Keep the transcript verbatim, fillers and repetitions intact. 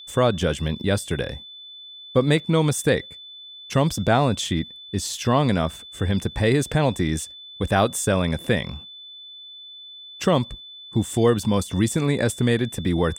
fraud judgment yesterday. But make no mistake, Trump's balance sheet is strong enough for him to pay his penalties without selling a thing. Trump, who Forbes most recently estimated to be worth